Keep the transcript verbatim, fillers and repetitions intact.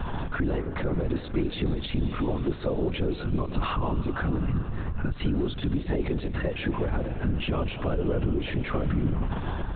Krylenko made a speech in which he implored the soldiers not to harm Bukharin, as he was to be taken to Petrograd and judged by the Revolutionary Tribunal.